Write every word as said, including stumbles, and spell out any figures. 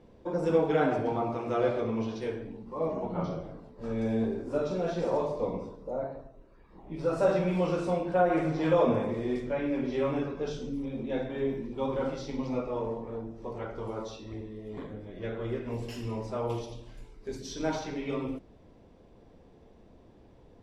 Pokazywał granic, bo mam tam daleko, no możecie, o, pokażę. Yy, zaczyna się odtąd, tak? I w zasadzie, mimo że są kraje wydzielone, yy, krainy wydzielone, to też yy, jakby geograficznie można to yy, potraktować yy, jako jedną wspólną całość. To jest trzynaście milionów